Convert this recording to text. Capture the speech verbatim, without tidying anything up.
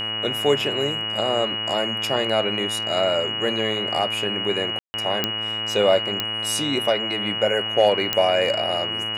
Unfortunately, um, I'm trying out a new uh, rendering option within QuickTime, so I can see if I can give you better quality by um,